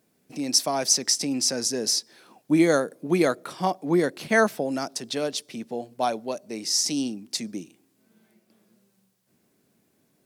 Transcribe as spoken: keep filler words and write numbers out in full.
Corinthians five sixteen says this, we are we are we are careful not to judge people by what they seem to be.